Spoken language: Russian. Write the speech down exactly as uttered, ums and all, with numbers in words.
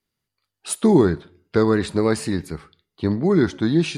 Стоит, товарищ Новосельцев, тем более, что я считаю,